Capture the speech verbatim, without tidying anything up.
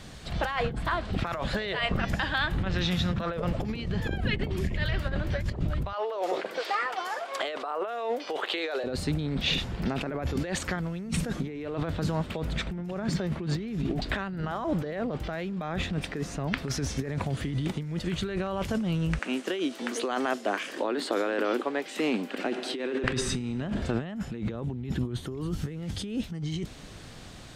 de praia, sabe? Faroceiro? Tá indo pra praia. Aham. Mas a gente não tá levando comida. Ah, mas a gente tá levando tanta coisa. Balão. Balão? É balão. Porque, galera, é o seguinte, a Natália bateu dez K no Insta e aí ela vai fazer uma foto de comemoração. Inclusive, o canal dela tá aí embaixo na descrição, se vocês quiserem conferir. Tem muito vídeo legal lá também, hein? Entra aí, vamos lá nadar. Olha só, galera, olha como é que você entra. Aqui era da piscina, tá vendo? Legal, bonito, gostoso. Vem aqui na digital.